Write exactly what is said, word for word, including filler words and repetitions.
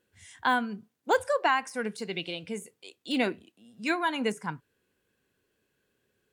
Um, let's go back sort of to the beginning because, you know, you're running this company.